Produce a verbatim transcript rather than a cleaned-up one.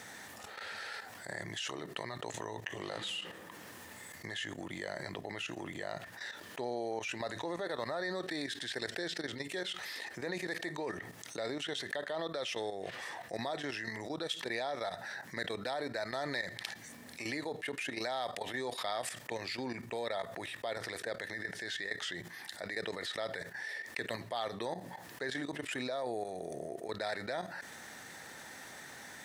Ε, μισό λεπτό να το βρω κιόλας με σιγουριά, για να το πω με σιγουριά. Το σημαντικό βέβαια για τον Άρη είναι ότι στις τελευταίες τρεις νίκες δεν έχει δεχτεί γκολ. Δηλαδή ουσιαστικά κάνοντας ο, ο Μάτζιος, δημιουργώντας τριάδα με τον Ντάριντα να είναι λίγο πιο ψηλά από δύο χαφ, τον Ζουλ τώρα που έχει πάρει τα τελευταία παιχνίδια τη θέση έξι αντί για τον Βερστράτε, και τον Πάρντο, παίζει λίγο πιο ψηλά ο, ο Ντάριντα.